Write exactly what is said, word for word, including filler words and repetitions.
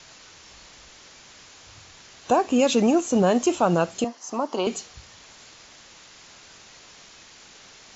Так я женился на антифанатке. Смотреть.